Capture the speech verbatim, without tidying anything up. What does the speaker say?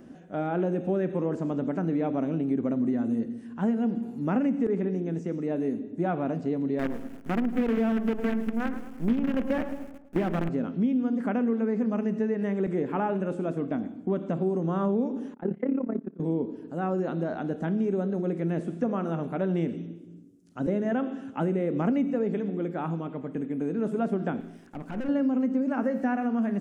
அல்லது போதைப் பொருளோடு சம்பந்தப்பட்ட அந்த வியாபாரங்கள் நீங்கள் ஈடுபட முடியாது. அதே நேரம் மரணித்தவைகளை நீங்கள் என்ன செய்ய முடியாது, வியாபாரம் செய்ய முடியாது. மரணித்தவை வியாபாரம் மீன் எடுக்க வியாபாரம் செய்யலாம். மீன் வந்து கடல் உள்ளவைகள் மரணித்தது என்ன எங்களுக்கு ஹலால் என்று ரசூலுல்லாஹ் சொல்லிட்டாங்க. ஹுவத்தஹூரு மாஹு அல் ஹில்லு மைத்தஹு, அதாவது அந்த அந்த தண்ணீர் வந்து உங்களுக்கு என்ன சுத்தமானதாகும், கடல் நீர். அதே நேரம் அதிலே மரணித்தவைகளும் உங்களுக்கு ஆகமாக்கப்பட்டிருக்கின்றது ரசூலுல்லாஹ் சொல்லிட்டாங்க. அப்ப கடலில் மரணித்தவைகள் அதை தாராளமாக